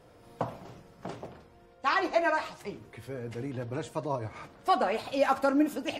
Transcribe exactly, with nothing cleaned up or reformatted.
تعالي هنا رايحه فين؟ كفايه دليله، بلاش فضايح. فضايح ايه اكتر من فضيحه